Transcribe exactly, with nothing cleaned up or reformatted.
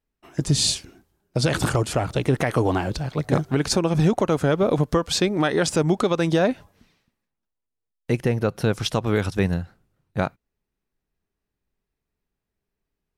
Het is... Dat is echt een groot vraagteken. Daar kijk ik ook wel naar uit eigenlijk. Ja, wil ik het zo nog even heel kort over hebben, over purposing. Maar eerst, uh, Moeke, wat denk jij? Ik denk dat uh, Verstappen weer gaat winnen. Ja.